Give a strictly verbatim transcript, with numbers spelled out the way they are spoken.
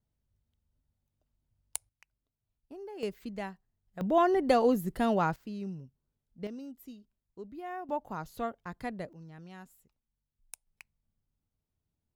Ndɛ yɛ fida, ɛbɔ ne da odzi kan wɔ afe yi mu. Dɛm nti, obiara bɔkɔ asɔr akada onyame ase.